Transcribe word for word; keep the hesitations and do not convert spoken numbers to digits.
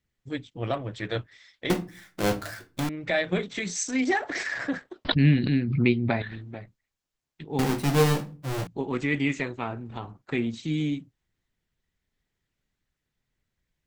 会我让我觉得，诶，我可应该会去试一下。嗯嗯，明白明白。我我觉得，呃，我我觉得你的想法很好，可以去